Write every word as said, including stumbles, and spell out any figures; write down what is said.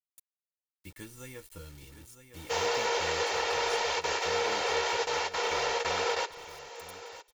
Because they are fermions, the